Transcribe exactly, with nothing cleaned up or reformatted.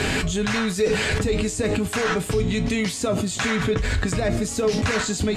you lose it. Take a second thought before you do something stupid, cause life is so precious. Make